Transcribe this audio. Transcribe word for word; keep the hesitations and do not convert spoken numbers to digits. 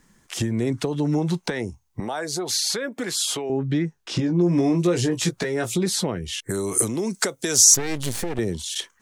que nem todo mundo tem. Mas eu sempre soube que no mundo a gente tem aflições. Eu, eu nunca pensei diferente.